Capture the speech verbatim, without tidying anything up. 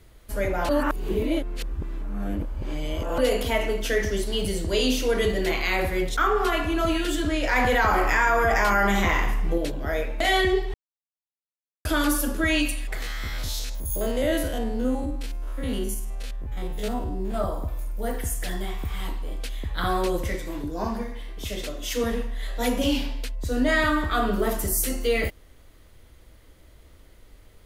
Spray bottle. The Catholic church, which means it's way shorter than the average. I'm like, you know, usually I get out an hour, hour and a half. Boom, right? Then comes to preach. When there's a new priest, I don't know what's gonna happen. I don't know if church is gonna be longer, if church is gonna be shorter. Like, damn. So now I'm left to sit there